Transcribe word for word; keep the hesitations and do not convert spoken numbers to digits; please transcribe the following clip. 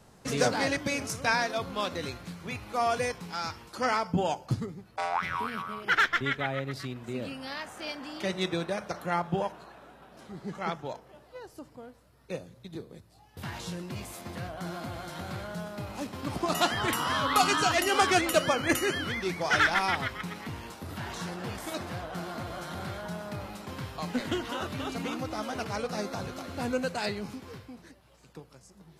It's the Philippine style of modeling. We call it uh, crab walk. Di kaya ni Cindy. Sige nga, Cindy. Can you do that? The crab walk? Crab walk. Yes, of course. Yeah, you do it. Fashionista. Ay, naku. Bakit sa kanya maganda pa rin? Hindi ko alam. Okay. Sabihin mo tama, natalo tayo, talo tayo. Talo na tayo. Ikaw kasi.